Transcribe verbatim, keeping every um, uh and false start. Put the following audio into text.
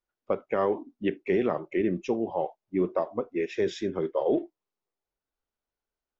佛教葉暨南紀念中學要搭乜嘢車先去到